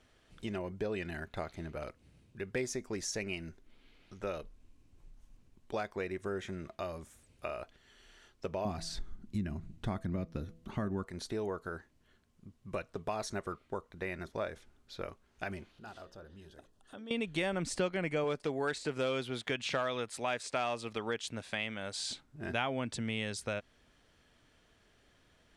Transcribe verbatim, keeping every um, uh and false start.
you know, a billionaire talking about basically singing the Black Lady version of uh, The Boss, you know, talking about the hardworking steelworker, but the boss never worked a day in his life. So, I mean, not outside of music. I mean, again, I'm still going to go with the worst of those was Good Charlotte's Lifestyles of the Rich and the Famous. Eh. That one to me is that